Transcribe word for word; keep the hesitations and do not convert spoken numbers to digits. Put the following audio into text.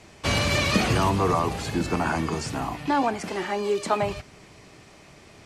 On the ropes, who's going to hang us now? No one is going to hang you, Tommy.